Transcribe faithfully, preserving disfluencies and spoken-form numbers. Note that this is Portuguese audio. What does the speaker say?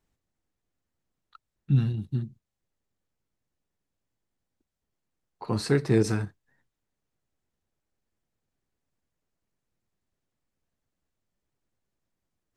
Uhum. Com certeza.